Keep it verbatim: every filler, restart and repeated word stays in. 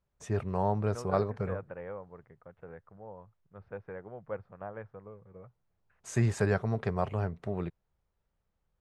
decir nombres o No algo, creo que se pero atreva porque, cónchale, es como, no sé, sería como personal eso, ¿no? ¿Verdad? sí, sería como quemarlos en público.